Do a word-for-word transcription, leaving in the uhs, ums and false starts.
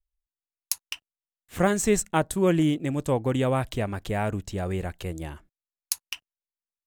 Francis Atwoli nĩ mũtongoria wa kĩama kĩa aruti a wĩra Kenya.